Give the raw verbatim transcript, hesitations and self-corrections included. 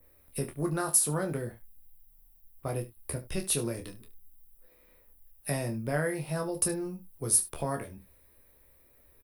It would not surrender, but it capitulated. And Mary Hamilton was pardoned.